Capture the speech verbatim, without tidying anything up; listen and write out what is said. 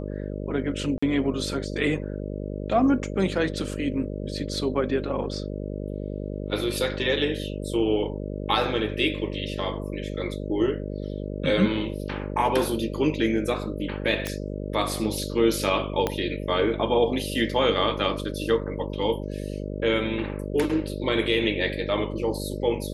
Oder gibt es schon Dinge, wo du sagst, ey, damit bin ich eigentlich zufrieden? Wie sieht es so bei dir da aus? Also ich sag dir ehrlich, so all meine Deko, die ich habe, finde ich ganz cool. Mhm. Ähm, aber so die grundlegenden Sachen wie Bett, das muss größer auf jeden Fall, aber auch nicht viel teurer, da habe ich natürlich auch keinen Bock drauf. Ähm, und meine Gaming-Ecke, damit bin ich auch super unzufrieden.